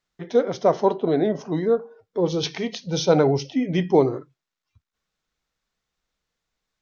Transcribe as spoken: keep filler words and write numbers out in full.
La secta està fortament influïda pels escrits de Sant Agustí d'Hipona.